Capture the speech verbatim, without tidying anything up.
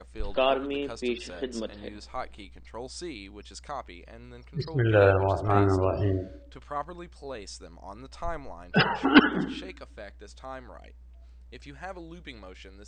field over the custom sets and use hotkey Control C, which is copy, and then Control V, which is paste, to properly place them on the timeline to ensure the shake effect is time right. If you have a looping motion, this